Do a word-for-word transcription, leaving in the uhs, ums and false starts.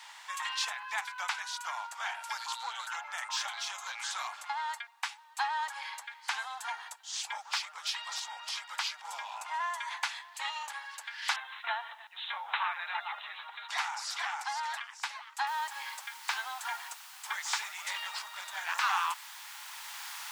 And then check, that's the Mister Mac. With his foot on your neck, shut your lips up. I, I get so high. Smoke cheaper, cheaper, smoke cheaper, cheaper. You're so hot that I can kiss the sky, sky, sky. I, I get so high. Brick City in the crooked letter.